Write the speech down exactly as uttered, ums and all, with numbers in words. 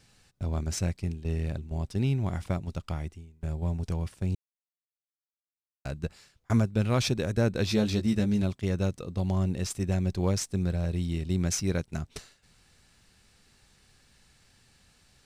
ومساكن للمواطنين وإعفاء متقاعدين ومتوفين. محمد بن راشد: إعداد أجيال جديدة من القيادات، ضمان استدامة واستمرارية لمسيرتنا.